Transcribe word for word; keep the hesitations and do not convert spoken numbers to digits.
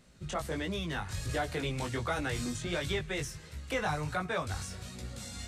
Femenina, Jacqueline Moyocana y Lucía Yepes quedaron campeonas.